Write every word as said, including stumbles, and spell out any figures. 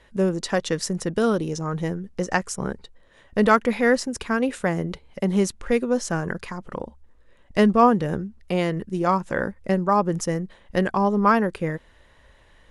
though the touch of sensibility is on him, is excellent, and Doctor Harrison's county friend and his prig of a son are capital, and Bondum, and the author, and Robinson, and all the minor characters.